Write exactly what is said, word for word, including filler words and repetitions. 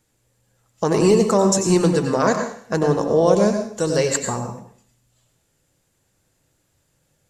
Oan 'e iene kant immen de mar en oan 'e oare de leechbou.